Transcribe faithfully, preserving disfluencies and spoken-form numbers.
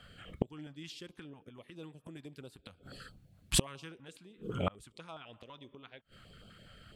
ممكن ان دي الشركه الوحيده اللي ممكن تكون ندمت ان انا سبتها بصراحه. نسلي سبتها عن تراضي وكل حاجه،